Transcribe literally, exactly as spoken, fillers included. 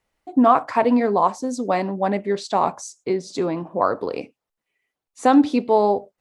not cutting your losses when one of your stocks is doing horribly. Some people